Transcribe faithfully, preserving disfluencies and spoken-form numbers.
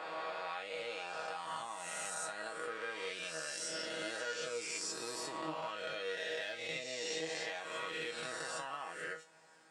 and sign up for their waiting list. Use our show's exclusive coupon code F N H S Chat for fifteen percent off your